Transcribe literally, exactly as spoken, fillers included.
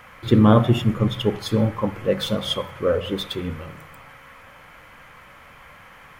systematischen Konstruktion komplexer Softwaresysteme.